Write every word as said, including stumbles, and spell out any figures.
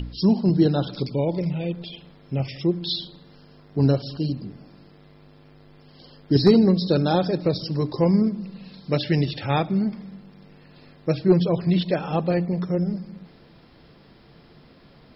suchen wir nach Geborgenheit, nach Schutz und nach Frieden. Wir sehnen uns danach, etwas zu bekommen, was wir nicht haben, was wir uns auch nicht erarbeiten können.